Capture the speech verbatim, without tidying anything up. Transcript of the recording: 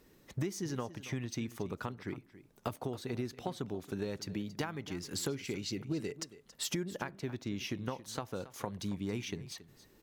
This is an opportunity for the country. Of course, it is possible for there to be damages associated with it. Student activities should not suffer from deviations.